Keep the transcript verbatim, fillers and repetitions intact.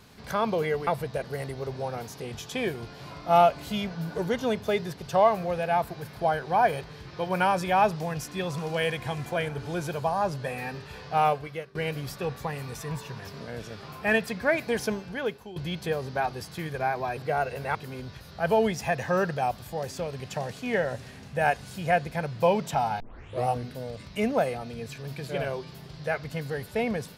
combo here with the outfit that Randy would have worn on stage too. Uh, he originally played this guitar and wore that outfit with Quiet Riot, but when Ozzy Osbourne steals him away to come play in the Blizzard of Oz band, uh, we get Randy still playing this instrument. Amazing. And it's a great, there's some really cool details about this too that I like. Got an, I mean, I've always had heard about before I saw the guitar here that he had the kind of bow tie um, cool. inlay on the instrument because, yeah. you know, that became very famous.